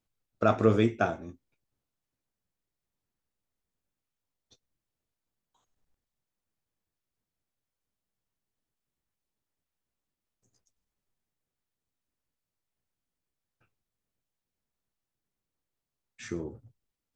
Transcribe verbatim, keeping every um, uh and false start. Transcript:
para aproveitar, né? Show.